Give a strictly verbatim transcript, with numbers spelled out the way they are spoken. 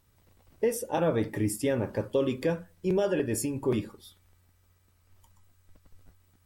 Es árabe cristiana católica y madre de cinco hijos.